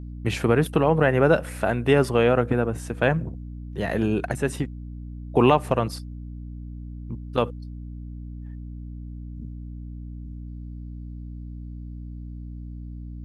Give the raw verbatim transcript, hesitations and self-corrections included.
مش في باريس طول عمره يعني، بدأ في أندية صغيرة كده بس، فاهم؟ يعني الأساسي كلها في فرنسا. بالظبط.